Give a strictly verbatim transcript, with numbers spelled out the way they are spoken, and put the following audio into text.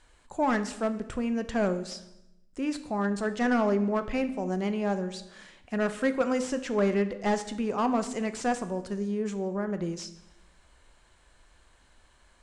Corns from between the toes. These corns are generally more painful than any others and are frequently situated as to be almost inaccessible to the usual remedies.